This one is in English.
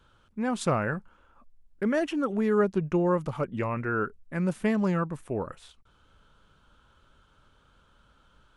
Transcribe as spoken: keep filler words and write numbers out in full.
Now, sire, imagine that we are at the door of the hut yonder, and the family are before us.